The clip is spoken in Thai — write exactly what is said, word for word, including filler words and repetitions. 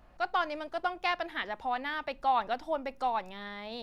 ก็ตอนนี้มันก็ต้องแก้ปัญหาเฉพาะหน้าไปก่อนก็ทนไปก่อนไง